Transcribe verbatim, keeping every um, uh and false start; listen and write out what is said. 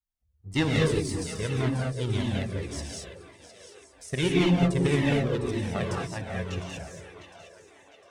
Делайте системно и не двигайтесь. В среднем у тебя будет занимать один час.